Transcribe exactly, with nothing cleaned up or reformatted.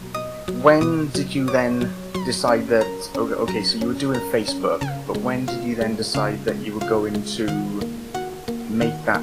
when did you then decide that, okay, okay, so you were doing Facebook, but when did you then decide that you were going to make that